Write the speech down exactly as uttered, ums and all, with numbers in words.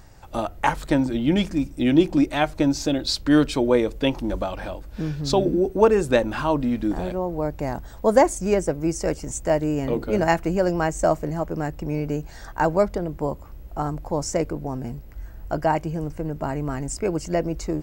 uh, African, a uniquely, uniquely African-centered spiritual way of thinking about health. Mm-hmm. So w what is that, and how do you do that? How it'll work out. Well, that's years of research and study, and okay. you know, after healing myself and helping my community, I worked on a book um, called Sacred Woman, A Guide to Healing from the Body, Mind, and Spirit, which led me to